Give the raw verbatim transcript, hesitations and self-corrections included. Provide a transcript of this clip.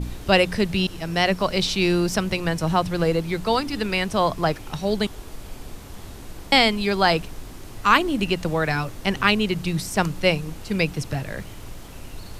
but it could be a medical issue, something mental health related. You're going through the mantle, like holding, and you're like, I need to get the word out and I need to do something to make this better.